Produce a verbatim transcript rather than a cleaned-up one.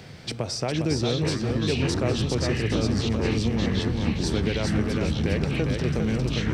De passar de dois anos, em alguns casos pode ser tratado em apenas um ano. Isso vai variar muito da técnica do tratamento